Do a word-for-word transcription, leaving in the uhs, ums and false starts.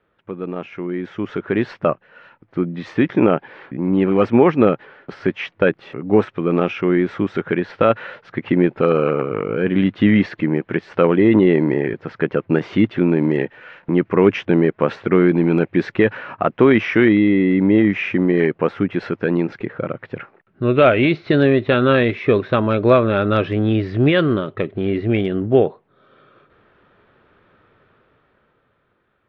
Господа нашего Иисуса Христа. Тут действительно невозможно сочетать Господа нашего Иисуса Христа с какими-то релятивистскими представлениями, так сказать, относительными, непрочными, построенными на песке, а то еще и имеющими, по сути, сатанинский характер. Ну да, истина ведь она еще, самое главное, она же неизменна, как неизменен Бог.